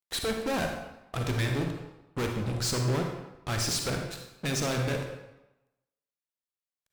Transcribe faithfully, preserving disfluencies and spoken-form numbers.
expect that?" I demanded, reddening somewhat, I suspect, as I bet.